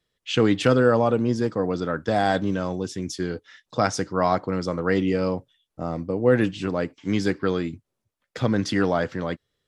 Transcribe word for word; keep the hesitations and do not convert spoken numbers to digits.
show each other a lot of music, or was it our dad, you know, listening to classic rock when it was on the radio? Um, but where did your like music really come into your life? And you're like,